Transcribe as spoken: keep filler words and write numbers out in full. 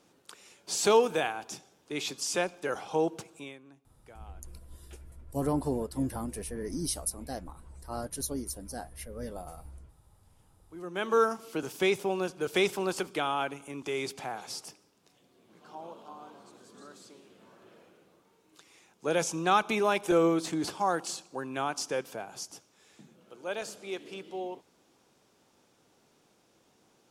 so that they should set their hope in God. 包装库通常只是一小层代码，它之所以存在，是为了 We remember for the faithfulness, the faithfulness of God in days past. We call upon His mercy. Let us not be like those whose hearts were not steadfast, but let us be a people